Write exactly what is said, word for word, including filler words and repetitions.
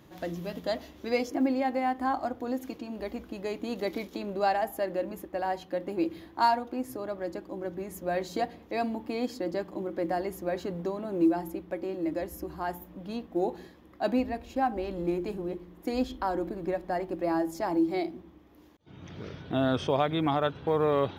पंजीबद्ध कर विवेचना में लिया गया था और पुलिस की टीम गठित की गई थी। गठित टीम द्वारा सरगर्मी से तलाश करते हुए आरोपी सौरभ रजक उम्र बीस वर्ष एवं मुकेश रजक उम्र पैंतालीस वर्ष दोनों निवासी पटेल नगर सुहागी को अभिरक्षा में लेते हुए शेष आरोपी की गिरफ्तारी के प्रयास जारी हैं। सुहागी महाराजपुर